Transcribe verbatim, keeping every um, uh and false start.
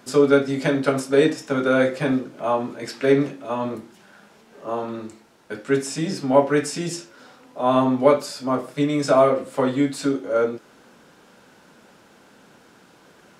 so that you can translate, so that I can um, explain um, um, precis, more precise um, what my feelings are for you to. Um,